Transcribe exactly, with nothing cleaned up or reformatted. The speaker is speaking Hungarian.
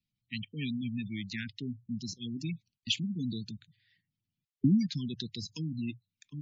egy olyan nagy nevű gyártó, mint az Audi, és mit gondoltok? Miért hallgatott az Audi